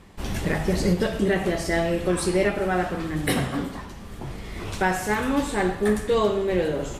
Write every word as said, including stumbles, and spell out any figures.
Gracias. Entonces, gracias. Se considera aprobada por unanimidad. Pasamos al punto número dos.